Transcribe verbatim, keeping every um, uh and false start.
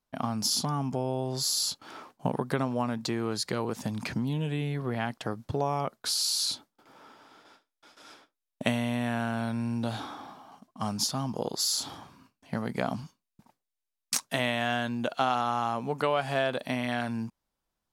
ensembles. What we're going to want to do is go within community, reactor blocks, and ensembles. Here we go. And uh, we'll go ahead and